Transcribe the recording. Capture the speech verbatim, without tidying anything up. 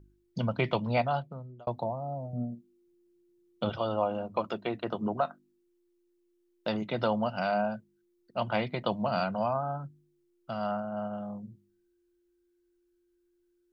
Nhưng mà cây tùng nghe nó đâu có. Ừ thôi rồi, còn từ cây cây tùng đúng đó. Tại vì cây tùng á hả, ông thấy cây tùng á hả nó, à,